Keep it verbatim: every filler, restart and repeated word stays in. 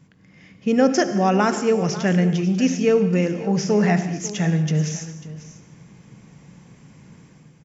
He noted while last year was challenging, this year will also have its challenges.